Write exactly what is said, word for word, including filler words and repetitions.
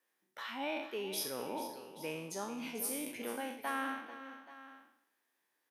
팔 대일수록 냉정해질 필요가 있다.